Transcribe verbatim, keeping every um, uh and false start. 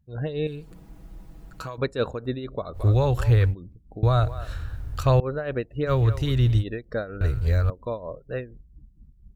ให้เขาไปเจอคนที่ดีกว่ากูว่าโอเคมึงกูว่าเขาได้ไปเที่ยวที่ดีๆด้วยกันอะไรอย่างเงี้ยแล้วก็ได้